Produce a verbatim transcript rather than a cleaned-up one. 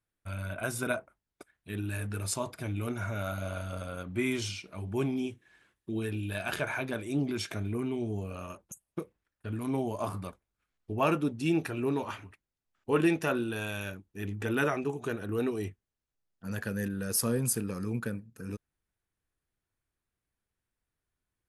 آه، ازرق. الدراسات كان لونها بيج او بني. والاخر حاجه الانجليش كان لونه كان لونه اخضر. وبرضه الدين كان لونه احمر. قول لي انت ال- الجلاد عندكم كان الوانه ايه؟ انا كان الساينس العلوم كانت